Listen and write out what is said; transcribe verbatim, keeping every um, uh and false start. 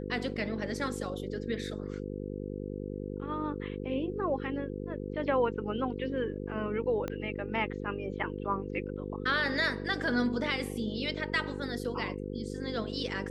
哎，就感觉我还在上小学，就特别爽。啊，诶，那我还能，那教教我怎么弄？就是，呃，如果我的那个 Mac 上面想装这个的话，啊，那那可能不太行，因为它大部分的修改哦，器是那种 E X